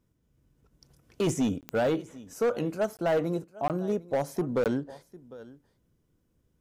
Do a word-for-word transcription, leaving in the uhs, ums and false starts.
easy, right? So interest sliding is only possible